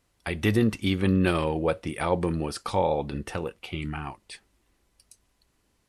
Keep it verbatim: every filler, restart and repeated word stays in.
I didn't even know what the album was called until it came out.